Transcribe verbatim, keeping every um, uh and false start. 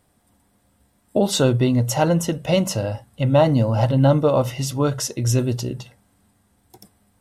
Also being a talented painter, Emanuel had a number of his works exhibited.